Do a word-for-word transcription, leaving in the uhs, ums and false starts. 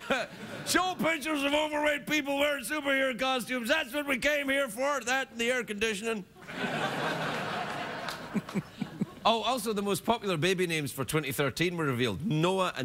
Show pictures of overweight people wearing superhero costumes. That's what we came here for, that and the air conditioning. Oh, also the most popular baby names for twenty thirteen were revealed. Noah and